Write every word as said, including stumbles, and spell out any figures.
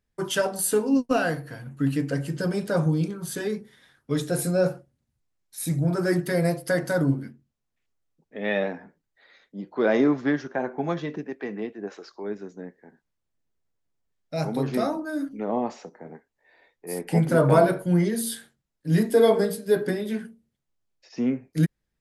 roteado do celular, cara, porque tá- aqui também tá ruim, não sei. Hoje tá sendo a segunda da internet tartaruga. É, e co- aí eu vejo, cara, como a gente é dependente dessas coisas, né, cara? Ah, Como a total, gente. né? Nossa, cara, é Quem trabalha complicado. com isso, literalmente depende Sim.